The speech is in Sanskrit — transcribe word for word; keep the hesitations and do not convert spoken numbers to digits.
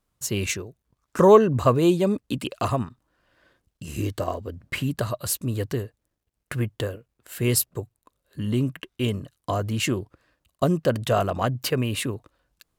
सेषु ट्रोल् भवेयम् इति अहम् एतावत् भीतः अस्मि यत् ट्विट्टर्, फेस्बुक्, लिङ्क्ड् इन् आदिषु अन्तर्जालमाध्यमेषु